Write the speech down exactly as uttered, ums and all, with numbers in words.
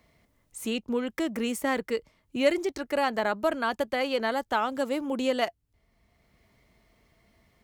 Seat முழுக்க கிரீஸா இருக்கு, எரிஞ்சுட்டு இருக்குற அந்த ரப்பர் நாத்தத்த என்னால தாங்கவே முடியல.